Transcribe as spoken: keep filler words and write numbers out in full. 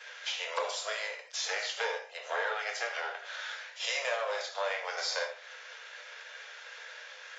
He mostly stays fit. He rarely gets injured. He now is playing with a set